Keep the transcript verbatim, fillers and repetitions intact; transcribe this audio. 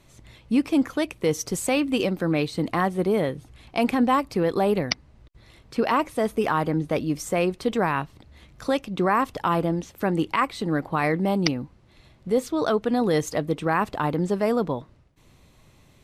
You can click this to save the information as it is and come back to it later. To access the items that you've saved to draft, click Draft Items from the Action Required menu. This will open a list of the draft items available.